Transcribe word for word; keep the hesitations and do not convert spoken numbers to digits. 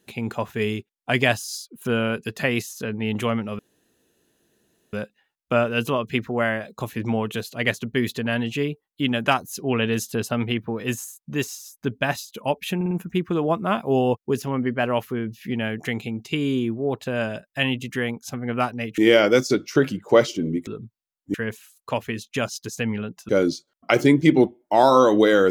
King coffee, I guess, for the taste and the enjoyment of it. But there's a lot of people where coffee is more just, I guess, to boost in energy. You know, that's all it is to some people. Is this the best option for people that want that? Or would someone be better off with, you know, drinking tea, water, energy drink, something of that nature? Yeah, that's a tricky question because if coffee is just a stimulant. Because I think people are aware